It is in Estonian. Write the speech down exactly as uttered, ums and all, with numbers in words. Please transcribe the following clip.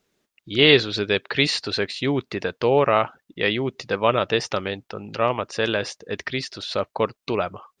Jeesuse teeb Kristuseks juutide Toora ja juutide Vana Testament on raamat sellest, et Kristus saab kord tulema.